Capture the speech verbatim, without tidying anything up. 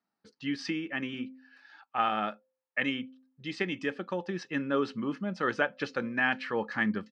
Do you see any uh, any do you see any difficulties in those movements, or is that just a natural kind of